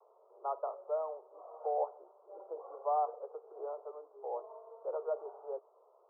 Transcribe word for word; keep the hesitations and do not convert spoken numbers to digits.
natação, esporte, incentivar essas crianças no esporte. Quero agradecer